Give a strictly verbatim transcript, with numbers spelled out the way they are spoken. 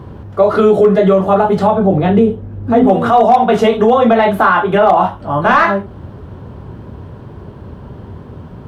ก็คือคุณจะโยนความรับผิดชอบให้ผมงั้นดิให้ผมเข้าห้องไปเช็คดูว่ามีแมลงสาบอีกแล้วเหรอฮะ